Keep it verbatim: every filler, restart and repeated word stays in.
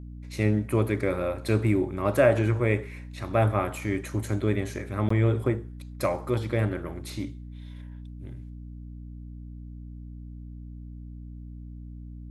先做这个遮蔽物，然后再来就是会想办法去储存多一点水分，他们又会找各式各样的容器。